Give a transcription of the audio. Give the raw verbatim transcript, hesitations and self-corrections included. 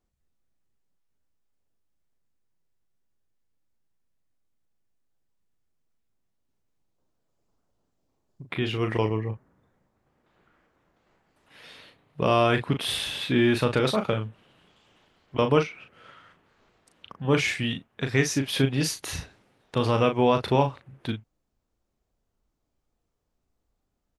Ok, je vois le genre, je vois le genre. Bah écoute, c'est c'est intéressant quand même. Bah moi je, moi je suis réceptionniste dans un laboratoire de...